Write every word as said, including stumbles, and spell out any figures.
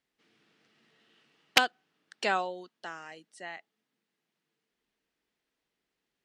不夠大隻